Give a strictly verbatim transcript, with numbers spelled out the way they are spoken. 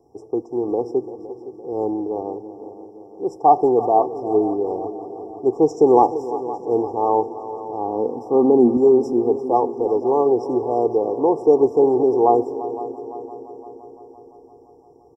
just preaching a message, and uh, just talking about the uh, the Christian life, and how uh, for many years he had felt that as long as he had uh, most everything in his life